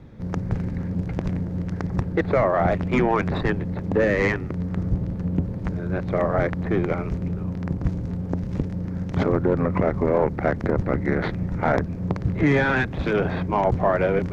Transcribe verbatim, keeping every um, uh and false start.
It's all right. He wanted to send it today, and uh, that's all right too. I don't, you know. So it doesn't look like we're all packed up, I guess. I. Yeah, that's a small part of it.